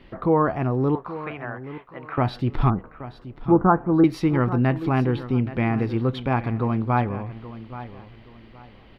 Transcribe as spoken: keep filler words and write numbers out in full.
hardcore and a little cleaner than crusty punk. We'll talk to the lead singer of the Ned Flanders themed band as he looks back on going viral.